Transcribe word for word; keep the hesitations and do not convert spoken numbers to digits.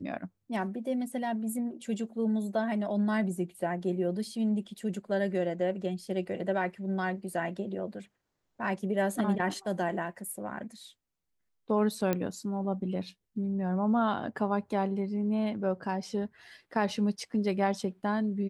düşünüyorum. Ya bir de mesela bizim çocukluğumuzda hani onlar bize güzel geliyordu. Şimdiki çocuklara göre de, gençlere göre de belki bunlar güzel geliyordur. Belki biraz hani Aynen. yaşla da alakası vardır. Doğru söylüyorsun, olabilir. Bilmiyorum ama kavak yerlerini böyle karşı karşıma çıkınca gerçekten büyük